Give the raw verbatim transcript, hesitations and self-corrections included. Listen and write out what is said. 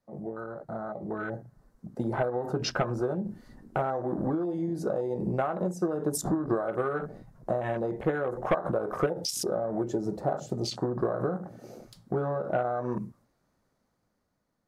where uh, where the high voltage comes in. Uh, we will use a non-insulated screwdriver and a pair of crocodile clips, uh, which is attached to the screwdriver. We'll um,